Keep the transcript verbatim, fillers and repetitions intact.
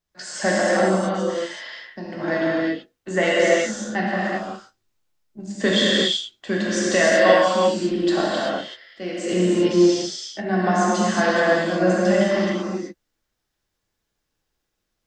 Das ist halt was anderes, wenn du halt selbst einfach 'n Fisch tötest, der draußen gelebt hat, der jetzt irgendwie nicht in 'ner Massentierhaltung